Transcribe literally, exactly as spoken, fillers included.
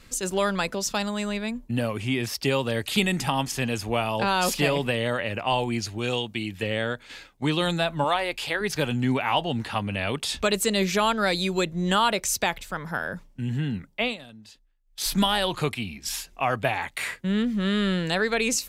Is Lorne Michaels finally leaving? No, he is still there. Kenan Thompson as well, uh, okay. still there and always will be there. We learned that Mariah Carey's got a new album coming out. But it's in a genre you would not expect from her. Mm-hmm. And Smile Cookies are back. Mm-hmm. Everybody's